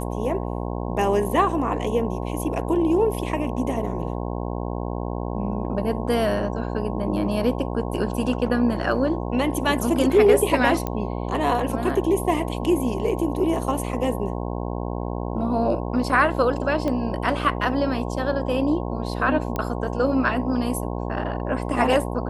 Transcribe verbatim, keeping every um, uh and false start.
ايام بوزعهم على الايام دي بحيث يبقى كل يوم في حاجه جديده هنعملها. مم، بجد تحفة جدا. يعني يا ريتك كنت قلتي لي كده من الاول، ما انت ما انت ممكن فاجئتيني ان انت حجزت حجزتي. معاكي. انا انا ما انا فكرتك لسه هتحجزي، لقيتي بتقولي لا خلاص حجزنا. ما هو مش عارفة، قلت بقى عشان الحق قبل ما يتشغلوا تاني ومش هعرف اخطط لهم ميعاد مناسب، فرحت لا لا حجزت